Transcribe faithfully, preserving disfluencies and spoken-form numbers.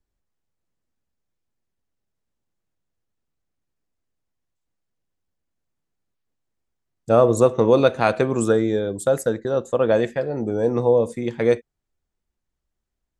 اه بالظبط، انا بقول لك هعتبره زي مسلسل كده اتفرج عليه فعلا، بما ان هو فيه حاجات.